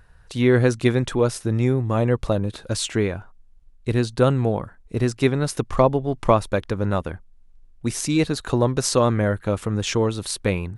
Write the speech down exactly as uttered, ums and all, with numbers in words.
Tyr has given to us the new minor planet Astrea. It has done more. It has given us the probable prospect of another. We see it as Columbus saw America from the shores of Spain,